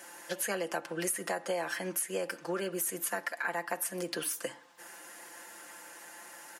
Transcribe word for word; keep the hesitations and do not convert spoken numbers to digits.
sozial eta publizitate agentziek gure bizitzak arakatzen dituzte.